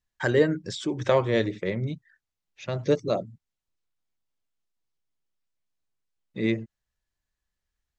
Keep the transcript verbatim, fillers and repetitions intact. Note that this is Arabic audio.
حاليا السوق بتاعه غالي، فاهمني؟ عشان تطلع. ايه؟